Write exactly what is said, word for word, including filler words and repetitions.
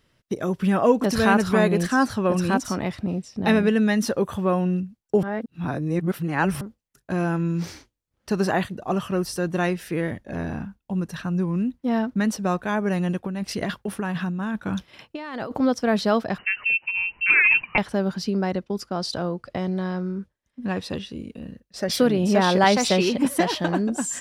Die open jou ook te weinig werk. Het gaat gewoon niet. Het gaat gewoon echt niet. Nee. En we willen mensen ook gewoon op... Nee. Um, dat is eigenlijk de allergrootste drijfveer uh, om het te gaan doen. Ja. Mensen bij elkaar brengen en de connectie echt offline gaan maken. Ja, en ook omdat we daar zelf echt, echt hebben gezien bij de podcast ook. En... Um, live sessie, uh, session. Sorry, session, ja, live session, sessions.